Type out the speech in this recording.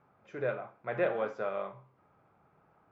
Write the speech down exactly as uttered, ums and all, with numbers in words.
through that lah my dad was uh